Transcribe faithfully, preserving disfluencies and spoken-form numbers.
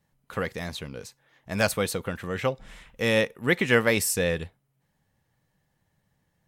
correct answer in this. And that's why it's so controversial. Uh, Ricky Gervais said,